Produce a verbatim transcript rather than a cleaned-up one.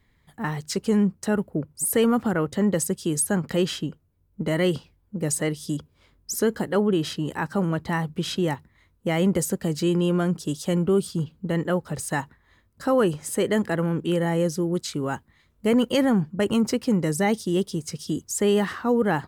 a cikin tarko, sai mafarautan da suke son kai shi da rai ga sarki suka ɗaure shi a kan wata bishiya yayin da suka je neman keken doki don ɗaukarsa. Kawai sai ɗan ƙaramin ɓera ya zo wucewa. Ganin irin baƙin cikin da zaki yake ciki, sai ya haura